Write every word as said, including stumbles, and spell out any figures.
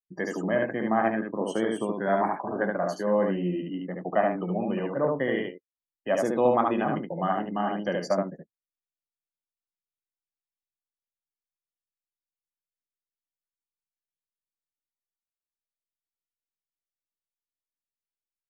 te sumerges más en el proceso, te da más concentración y, y te enfocas en tu mundo. Yo creo que, que hace todo más dinámico, más, más interesante.